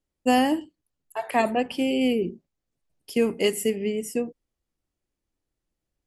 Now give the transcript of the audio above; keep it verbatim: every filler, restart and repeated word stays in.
É, acaba que, que o- esse vício.